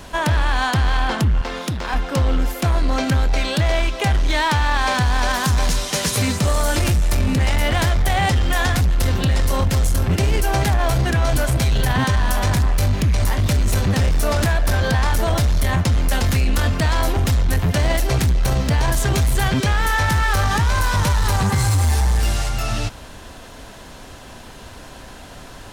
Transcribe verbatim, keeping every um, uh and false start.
Ακολουθώ μόνο τι λέει η καρδιά. Στην πόλη η μέρα περνά και βλέπω πόσο γρήγορα ο χρόνος κυλά. Αρχίζω τρέχω να προλάβω πια, τα βήματά μου με φέρνουν κοντά σου ξανά.